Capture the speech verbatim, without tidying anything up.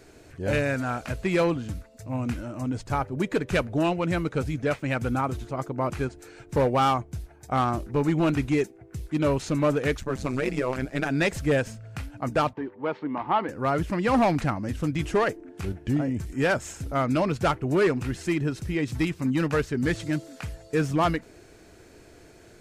yeah. and uh, a theologian on uh, on this topic. We could have kept going with him because he definitely have the knowledge to talk about this for a while. Uh, but we wanted to get, you know, some other experts on radio. And, and our next guest, I'm Doctor Wesley Muhammad, right? He's from your hometown, man. He's from Detroit. The D. Uh, yes. Uh, known as Doctor Williams, received his P H D from University of Michigan, Islamic